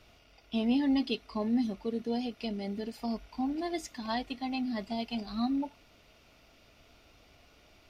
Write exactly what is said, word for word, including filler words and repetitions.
އެމީހުންނަކީ ކޮންމެ ހުކުރުދުވަހެއްގެ މެންދުރުފަހު ކޮންމެވެސް ކާއިތި ގަނޑެއް ހަދައިގެން އަހަންމު